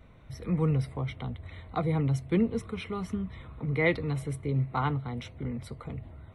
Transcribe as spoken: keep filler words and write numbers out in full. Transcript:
im Bundesvorstand. Aber wir haben das Bündnis geschlossen, um Geld in das System Bahn reinspülen zu können.